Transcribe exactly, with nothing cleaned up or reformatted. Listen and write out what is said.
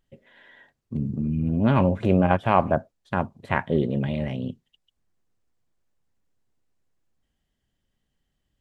อืมแล้วของพิมพ์แล้วชอบแบบชอบฉากอื่นอีกไหมอะไรอย่างงี้